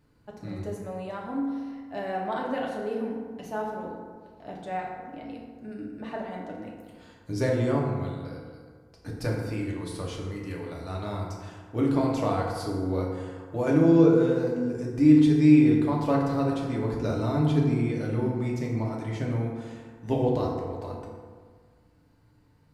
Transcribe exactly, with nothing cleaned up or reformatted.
ملتزمة وياهم، آه ما أقدر أخليهم أسافر وأرجع، يعني ما حد راح ينطرني. زين اليوم التمثيل والسوشيال ميديا والإعلانات والكونتراكتس و وقالوا الديل كذي، الكونتراكت هذا كذي، وقت الإعلان كذي، قالوا ميتينج ما أدري شنو، ضغوطات ضغوطات